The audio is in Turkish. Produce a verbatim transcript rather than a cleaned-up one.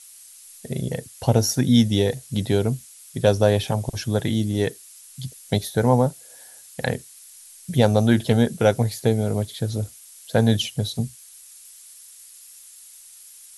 E, parası iyi diye gidiyorum. Biraz daha yaşam koşulları iyi diye gitmek istiyorum ama yani bir yandan da ülkemi bırakmak istemiyorum açıkçası. Sen ne düşünüyorsun?